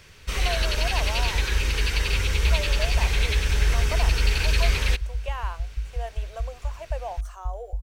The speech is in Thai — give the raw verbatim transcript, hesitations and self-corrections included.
ทำไมมันไม่แบบว่าทำไมมันไม่แบบเราก็แบบค่อยๆคิดทุกอย่างทีละนิดแล้วมึงค่อยๆไปบอกเขา